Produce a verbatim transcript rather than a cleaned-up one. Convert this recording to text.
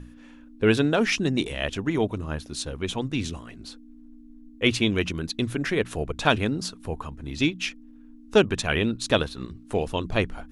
There is a notion in the air to reorganize the service on these lines. eighteen regiments infantry at four battalions, four companies each. third Battalion, skeleton, fourth on paper,